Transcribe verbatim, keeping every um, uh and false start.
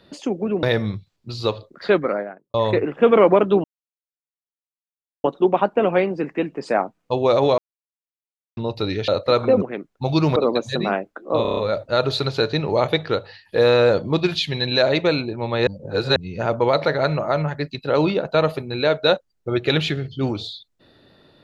بس وجوده مهم بالظبط. خبرة يعني. خ- اه الخبرة برضو مطلوبة حتى لو هينزل تلت ساعة. هو هو النقطة دي عشان طلب ده منه مهم. موجود ومهم خبرة بس النادي. معاك اه. اه قعدوا سنة سنتين. وعلى فكرة آه، مودريتش من اللعيبة المميزة. زي هبعت لك عنه عنه حاجات كتير قوي، هتعرف ان اللاعب ده ما بيتكلمش في فلوس.